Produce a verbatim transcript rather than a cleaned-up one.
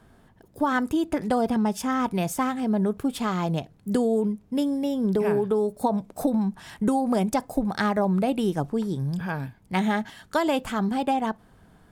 ความที่โดยธรรมชาติเนี่ยสร้างให้มนุษย์ผู้ชายเนี่ยดูนิ่งๆดูดูคุมคุมดูเหมือนจะคุมอารมณ์ได้ดีกับผู้หญิงนะคะก็เลยทำให้ได้รับ